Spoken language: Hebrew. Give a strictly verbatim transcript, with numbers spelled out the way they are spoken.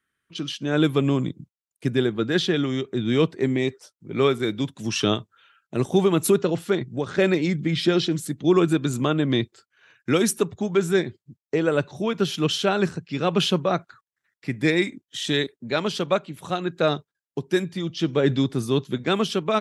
של שני הלבנונים, כדי לוודא שעדויות אמת, ולא איזו עדות כבושה, הלכו ומצאו את הרופא, הוא אכן העיד ואישר שהם סיפרו לו את זה בזמן אמת. לא הסתפקו בזה, אלא לקחו את השלושה לחקירה בשב"כ, כדי שגם השב"כ יבחן את האותנטיות שבעדות הזאת, וגם השב"כ